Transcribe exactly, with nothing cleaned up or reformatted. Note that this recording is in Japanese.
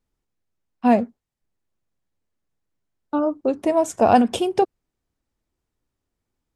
はい。あ、売ってますか？あの、金と、